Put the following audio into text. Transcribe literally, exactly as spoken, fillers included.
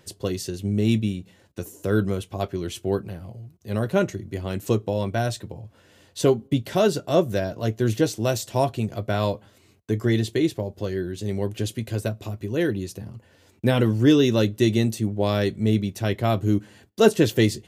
This place is maybe the third most popular sport now in our country, behind football and basketball. So because of that, like, there's just less talking about the greatest baseball players anymore, just because that popularity is down. Now, to really like dig into why maybe Ty Cobb, who, let's just face it,